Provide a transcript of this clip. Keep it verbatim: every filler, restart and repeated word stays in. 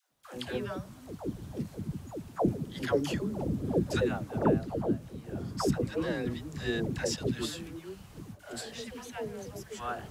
Eva. Il est comme cute. Tu sais, en avant, ça te donne envie de t'asseoir dessus. Je sais pas ça, ouais.